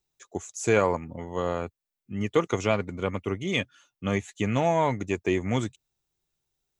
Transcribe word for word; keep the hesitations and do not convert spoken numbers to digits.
в целом, в, не только в жанре драматургии, но и в кино, где-то и в музыке.